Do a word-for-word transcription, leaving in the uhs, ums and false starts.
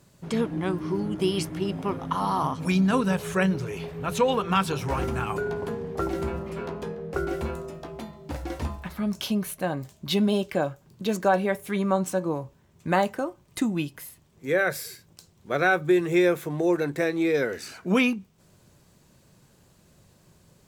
Don't know who these people are. We know they're friendly. That's all that matters right now. I'm from Kingston, Jamaica. Just got here three months ago. Michael, two weeks. Yes, but I've been here for more than ten years. We...